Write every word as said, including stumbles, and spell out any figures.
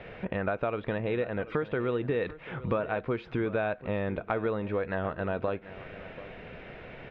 and I thought I was going to hate it, and at first I really did, but I pushed through that, and I really enjoy it now, and I'd like